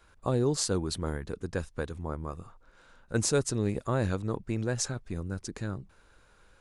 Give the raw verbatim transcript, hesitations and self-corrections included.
I also was married at the deathbed of my mother, and certainly I have not been less happy on that account.